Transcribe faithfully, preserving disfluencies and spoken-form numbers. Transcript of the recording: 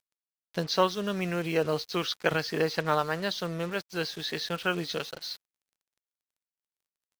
Tan sols una minoria dels turcs que resideixen a Alemanya són membres d'associacions religioses.